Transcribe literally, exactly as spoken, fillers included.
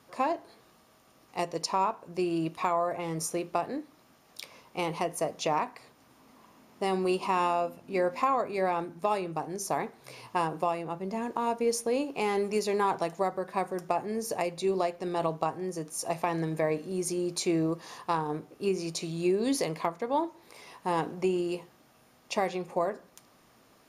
cut. At the top, the power and sleep button and headset jack. Then we have your power, your um, volume buttons, sorry, uh, volume up and down, obviously, and these are not like rubber covered buttons. I do like the metal buttons. It's I find them very easy to um, easy to use and comfortable. Uh, the charging port